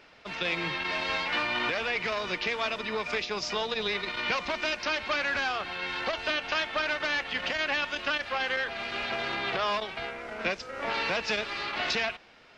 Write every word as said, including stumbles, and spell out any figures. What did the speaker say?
Something. There they go, the K Y W officials slowly leaving. Now put that typewriter down. Put that typewriter back. You can't have the typewriter. No, that's that's it. Chet.